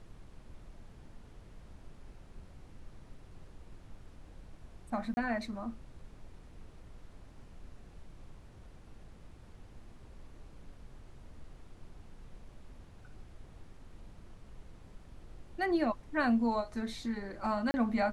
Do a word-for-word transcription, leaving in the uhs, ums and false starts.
小时代》是吗？那你有看过就是呃那种比较